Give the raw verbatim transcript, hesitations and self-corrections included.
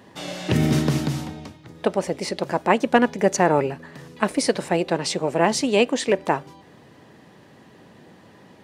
Τοποθετήστε το καπάκι πάνω από την κατσαρόλα. Αφήστε το φαγητό να σιγοβράσει για είκοσι λεπτά.